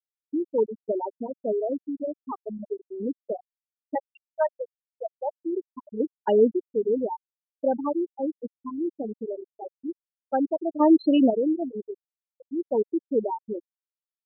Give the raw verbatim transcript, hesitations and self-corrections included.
ही police दलाच्या चौऱ्याऐंशीव्या स्थापनेनिमित्त छत्तीसगड स्थानिक आयोजित केलेल्या प्रभावी आणि उत्साही संचलनासाठी पंतप्रधान श्री नरेंद्र मोदी यांनी कौतुक केले आहे.